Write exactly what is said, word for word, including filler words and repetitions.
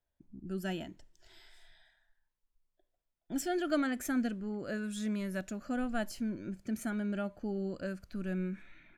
był zajęty. Swoją drogą Aleksander był w Rzymie, zaczął chorować w tym samym roku, w którym